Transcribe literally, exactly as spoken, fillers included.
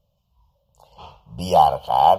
biarkan